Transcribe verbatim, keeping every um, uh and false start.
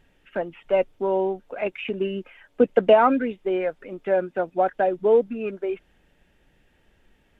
that will actually put the boundaries there in terms of what they will be investing